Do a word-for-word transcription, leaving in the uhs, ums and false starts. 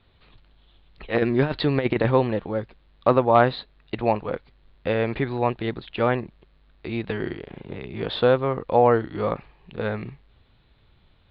Um, you have to make it a home network, otherwise it won't work. Um, people won't be able to join either uh, your server or your um,